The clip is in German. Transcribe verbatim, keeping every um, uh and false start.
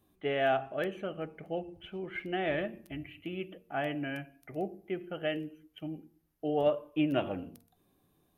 der äußere Druck zu schnell, entsteht eine Druckdifferenz zum Ohrinneren.